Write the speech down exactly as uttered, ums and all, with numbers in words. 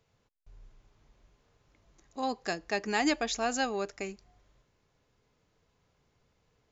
okko как надя пошла за водкой